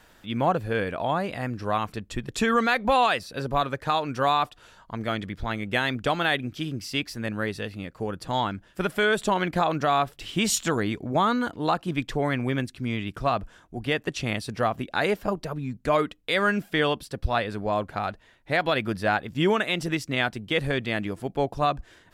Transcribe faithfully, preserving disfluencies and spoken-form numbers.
You might have heard I am drafted to the Toowoomba Magpies as a part of the Carlton draft. I'm going to be playing a game, dominating kicking six and then reassessing at quarter time. For the first time in Carlton draft history, one lucky Victorian women's community club will get the chance to draft the A F L W GOAT, Erin Phillips, to play as a wild card. How bloody good's that? If you want to enter this now to get her down to your football club,